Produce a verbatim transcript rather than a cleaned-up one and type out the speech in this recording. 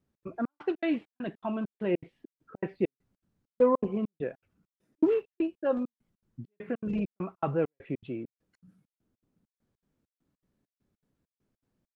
I'm asking a very kind of commonplace question. The Rohingya, do we treat them differently from other refugees?